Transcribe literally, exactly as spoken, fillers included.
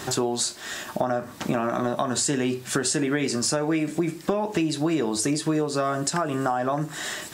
tools on a you know on a, on a silly for a silly reason. So we've we've bought these wheels. These wheels are entirely nylon.